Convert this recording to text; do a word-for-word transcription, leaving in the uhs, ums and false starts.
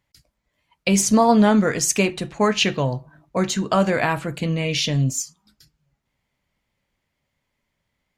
A small number escaped to Portugal or to other African nations.